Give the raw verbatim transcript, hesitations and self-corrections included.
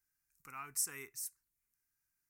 but I would say it's